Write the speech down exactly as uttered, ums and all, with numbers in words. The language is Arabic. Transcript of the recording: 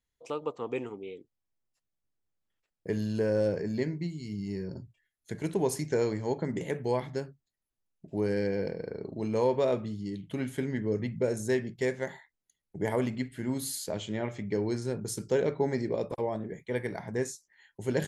اتلخبط ما بينهم يعني. ال- الليمبي فكرته بسيطة أوي. هو كان بيحب واحدة و... واللي هو بقى بي... طول الفيلم بيوريك بقى ازاي بيكافح وبيحاول يجيب فلوس عشان يعرف يتجوزها، بس بطريقة كوميدي بقى طبعا، بيحكي لك الأحداث وفي الآخر